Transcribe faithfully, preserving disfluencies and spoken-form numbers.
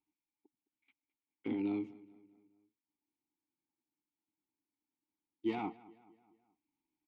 Fair enough. Yeah.